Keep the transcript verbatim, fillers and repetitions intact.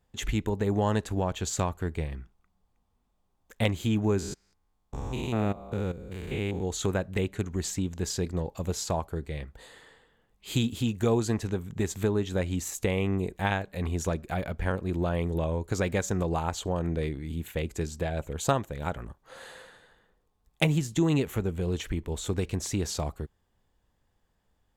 people, they wanted to watch a soccer game. And he was uh, able so that they could receive the signal of a soccer game. He he goes into the this village that he's staying at, and he's like I, apparently laying low, because I guess in the last one they he faked his death or something. I don't know. And he's doing it for the village people so they can see a soccer.